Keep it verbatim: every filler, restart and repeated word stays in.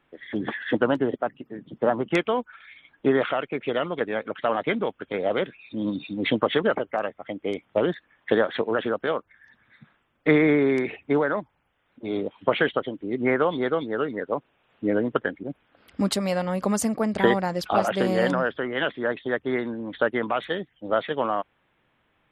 simplemente estar quedarme quieto y dejar que hicieran lo que, lo que estaban haciendo, porque, a ver, es imposible acercar a esta gente, ¿sabes? Sería, hubiera sido peor. Eh, y bueno, eh, pues esto, sentí miedo, miedo, miedo y miedo, miedo e impotencia. Mucho miedo, ¿no? ¿Y cómo se encuentra sí. ahora después ahora estoy de...? Bien, no, estoy bien, estoy, estoy, aquí en, estoy aquí en base, en base con la...